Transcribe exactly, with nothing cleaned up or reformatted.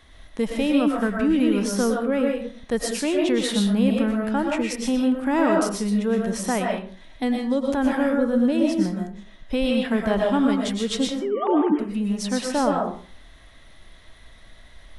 The fame of her beauty was so great that strangers from neighboring countries came in crowds to enjoy the sight, and looked on her with amazement, paying her that homage which is due to Venus herself.